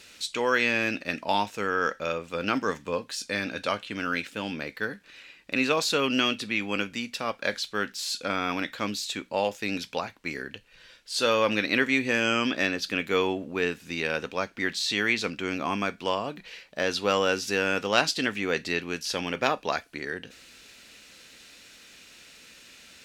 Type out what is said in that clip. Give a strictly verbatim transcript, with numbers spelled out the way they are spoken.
historian and author of a number of books and a documentary filmmaker. And he's also known to be one of the top experts uh, when it comes to all things Blackbeard. So I'm going to interview him, and it's going to go with the uh, the Blackbeard series I'm doing on my blog, as well as uh, the last interview I did with someone about Blackbeard.